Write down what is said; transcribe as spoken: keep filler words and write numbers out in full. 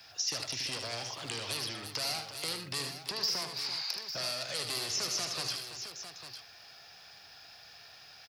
certifieront le résultat et des deux cents euh, et des cinq cent trente.